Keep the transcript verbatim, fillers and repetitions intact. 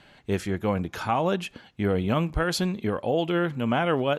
If you're going to college, you're a young person, you're older, no matter what,